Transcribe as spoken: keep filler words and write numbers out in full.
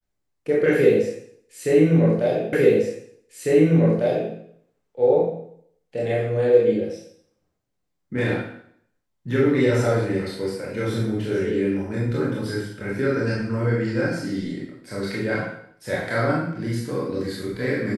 ¿Qué prefieres? ¿Ser inmortal? ¿Prefieres ser inmortal o tener nueve vidas? Mira, yo creo que ya sabes mi respuesta. Yo soy mucho de vivir el Sí, momento, entonces prefiero tener nueve vidas y sabes que ya se acaban, listo, lo disfruté, me